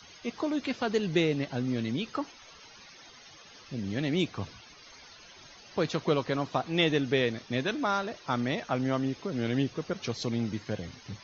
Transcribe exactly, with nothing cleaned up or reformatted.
E colui che fa del bene al mio nemico è il mio nemico. Poi c'è quello che non fa né del bene né del male a me, al mio amico e al mio nemico, e perciò sono indifferenti.